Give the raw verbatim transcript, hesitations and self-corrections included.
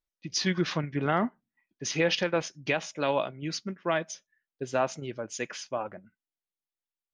Die Züge von Villain, des Herstellers Gerstlauer Amusement Rides, besaßen jeweils sechs Wagen.